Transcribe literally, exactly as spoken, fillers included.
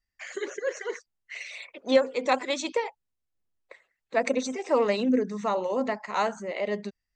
E eu, e tu acredita, tu acredita que eu lembro do valor da casa? Era